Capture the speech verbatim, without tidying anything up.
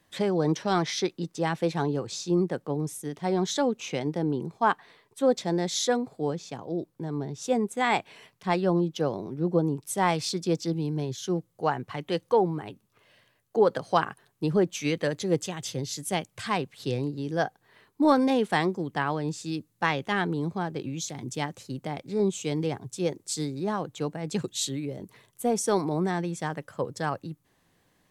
所以文创是一家非常有心的公司，它用授权的名画做成了生活小物。那么现在它用一种，如果你在世界知名美术馆排队购买过的话，你会觉得这个价钱实在太便宜了。莫内、梵谷、达文西百大名画的雨伞加提袋，任选两件，只要九百九十元，再送蒙娜丽莎的口罩一